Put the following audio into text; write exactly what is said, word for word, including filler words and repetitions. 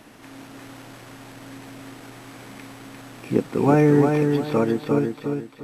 Get the wire, solder, solder, solder.